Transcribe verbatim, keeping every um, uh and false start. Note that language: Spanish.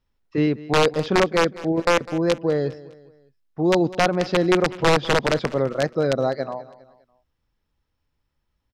Sí, pues eso es lo que pude, pude, pues, pudo gustarme ese libro, fue solo por eso, pero el resto de verdad que no.